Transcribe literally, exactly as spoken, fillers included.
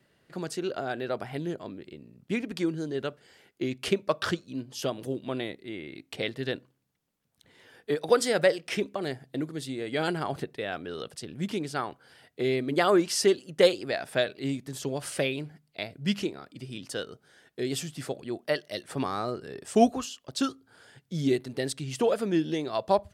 Det kommer til at netop at handle om en virkelig begivenhed, netop øh, Kimberkrigen, som romerne øh, kaldte den. Øh, og grund til, at jeg har valgt Kimberne, at nu kan man sige, at Jørgen har det der med at fortælle vikingesagn, øh, men jeg er jo ikke selv i dag i hvert fald ikke den store fan af vikinger i det hele taget. Øh, jeg synes, de får jo alt, alt for meget øh, fokus og tid i øh, den danske historieformidling og pop,